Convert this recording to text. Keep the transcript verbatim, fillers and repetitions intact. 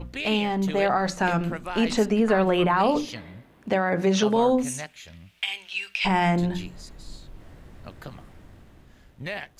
and there are some, each of these are laid out. There are visuals, and you can. Oh, come on. Next.